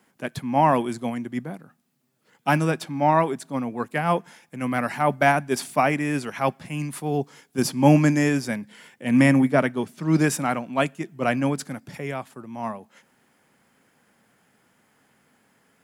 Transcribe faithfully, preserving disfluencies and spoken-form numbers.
that tomorrow is going to be better. I know that tomorrow it's going to work out, and no matter how bad this fight is or how painful this moment is, and, and man, we got to go through this, and I don't like it, but I know it's going to pay off for tomorrow.